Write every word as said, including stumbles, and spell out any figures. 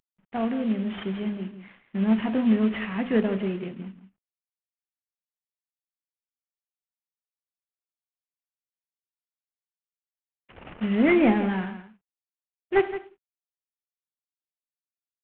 到六年的时间里，难道他都没有察觉到这一点吗？十年了，那